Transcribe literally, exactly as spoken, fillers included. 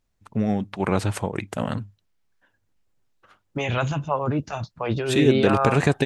Como tu raza favorita, man. Mi raza favorita, pues yo Sí, de, de los diría, perros que has